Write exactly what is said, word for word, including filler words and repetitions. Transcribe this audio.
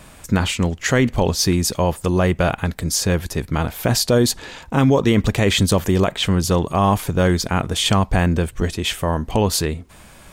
national trade policies of the Labour and Conservative manifestos, and what the implications of the election result are for those at the sharp end of British foreign policy.